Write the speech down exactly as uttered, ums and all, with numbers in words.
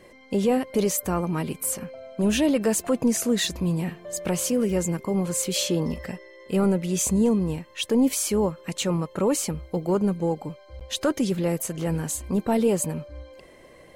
И я перестала молиться. «Неужели Господь не слышит меня?» — спросила я знакомого священника. И он объяснил мне, что не все, о чем мы просим, угодно Богу. Что-то является для нас неполезным.